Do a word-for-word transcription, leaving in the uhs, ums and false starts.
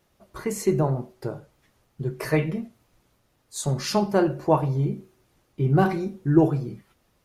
Précédente de Craig sont Chantal Poirier et Marie Laurier.